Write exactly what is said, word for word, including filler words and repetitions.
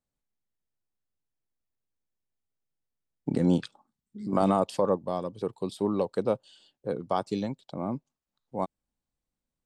جميل. ما انا هتفرج بقى على بيتر كول سول لو كده. ابعت لي اللينك. تمام.